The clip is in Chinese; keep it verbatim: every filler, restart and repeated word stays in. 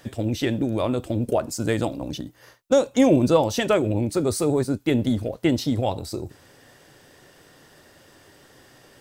铜线路啊、那铜管之类这种东西。那因为我们知道，现在我们这个社会是电地化、电气化的社会。